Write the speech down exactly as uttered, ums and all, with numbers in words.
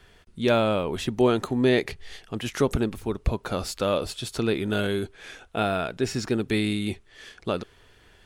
Yo, it's your boy Uncle Mick. I'm just dropping in before the podcast starts just to let you know uh, this is going to be like the